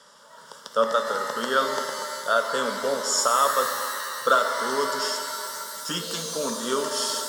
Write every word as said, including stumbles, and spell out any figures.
Então tá tranquilo, tá? Tenha um bom sábado para todos, fiquem com Deus.